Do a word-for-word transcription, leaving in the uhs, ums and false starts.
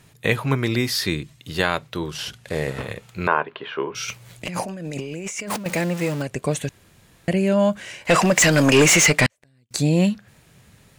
Έχουμε μιλήσει για τους ε, νάρκισσους. Έχουμε μιλήσει, έχουμε κάνει βιωματικό στο σcenario. Έχουμε ξαναμιλήσει σε καστάκι.